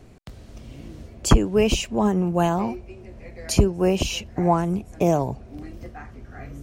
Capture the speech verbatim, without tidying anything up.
To wish one well, to wish one ill.